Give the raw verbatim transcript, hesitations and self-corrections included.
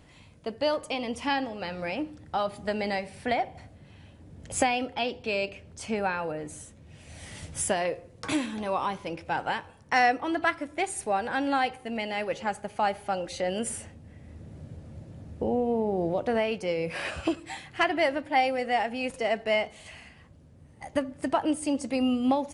The built-in internal memory of the Minnow Flip, same eight gig, two hours. So I know what I think about that. Um, on the back of this one, unlike the Minnow, which has the five functions, ooh, what do they do? Had a bit of a play with it, I've used it a bit. The, the buttons seem to be multi